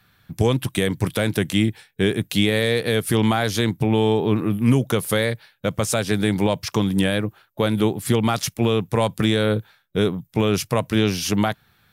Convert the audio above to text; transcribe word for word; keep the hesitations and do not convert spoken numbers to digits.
ponto que é importante aqui, que é a filmagem pelo, no café, a passagem de envelopes com dinheiro, quando filmados pela própria, pelas próprias máquinas